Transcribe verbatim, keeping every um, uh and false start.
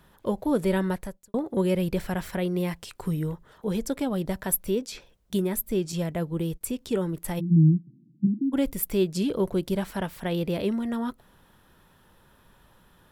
Ũkũhũthĩra matatũ ũgereire barabara-inĩ ya Kikuyu, ũhĩtũke Waithaka stage nginya stage ya Dagoretti kilomita ĩmwe. Dagoretti stage ũkũingĩra barabara ĩrĩa ĩ mwena wa